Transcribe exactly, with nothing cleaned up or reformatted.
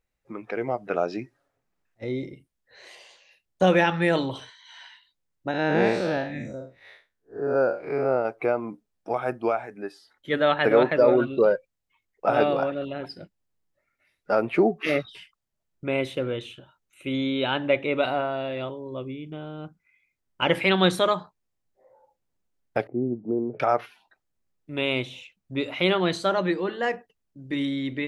من كريم عبد العزيز. اي. طب يا عم يلا. آه، كام؟ واحد واحد لسه. كده انت واحد جاوبت واحد اول ولا؟ سؤال. واحد اه واحد. ولا اللي هسأل. هنشوف. ماشي. ماشي يا باشا، في عندك ايه بقى؟ يلا بينا. عارف حين ميسرة؟ اكيد، مين مش عارف. ماشي. بي- حين ميسرة بيقول لك بي... بي...